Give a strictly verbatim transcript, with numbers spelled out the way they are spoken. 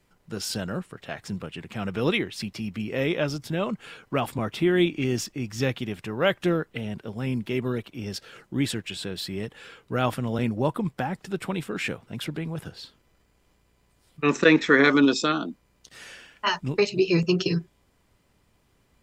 The Center for Tax and Budget Accountability, or C T B A as it's known. Ralph Martiri is Executive Director, and Elaine Gaborick is Research Associate. Ralph and Elaine, welcome back to the twenty-first Show. Thanks for being with us. Well, thanks for having us on. Uh, great to be here. Thank you.